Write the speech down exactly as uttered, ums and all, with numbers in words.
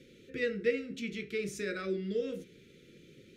independente de quem será o novo